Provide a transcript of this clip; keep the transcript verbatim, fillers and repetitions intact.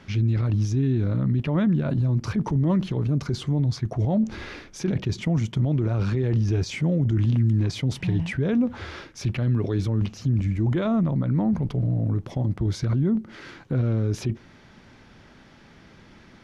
généralisé, euh, mais quand même, il y a, il y a un trait commun qui revient très souvent dans ces courants, c'est la question justement de la réalisation ou de l'illumination spirituelle. Ouais. C'est quand même l'horizon ultime du yoga, normalement, quand on, on le prend un peu au sérieux. Euh, c'est